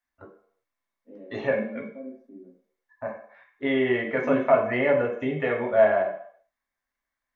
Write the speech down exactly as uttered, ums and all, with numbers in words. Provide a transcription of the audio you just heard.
É mais ou menos parecida. E questão de fazenda, assim, tem algum, é,